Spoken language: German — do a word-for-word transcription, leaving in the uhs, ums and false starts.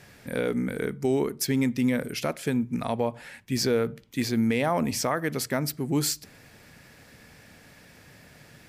ähm, wo zwingend Dinge stattfinden. Aber diese, diese Mehr, und ich sage das ganz bewusst,